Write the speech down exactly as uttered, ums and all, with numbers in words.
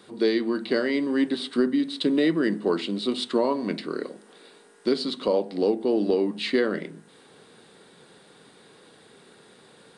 They were carrying redistributes to neighboring portions of strong material. This is called local load sharing.